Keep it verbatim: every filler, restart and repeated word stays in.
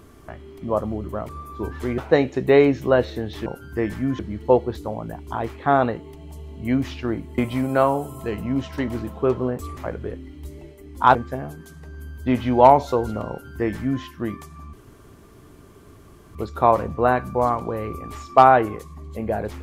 You know how to move around. So free to think today's lesson should that you should be focused on the iconic U Street. Did you know that U Street was equivalent quite a bit out of town? Did you also know that U Street was called a Black Broadway inspired and got its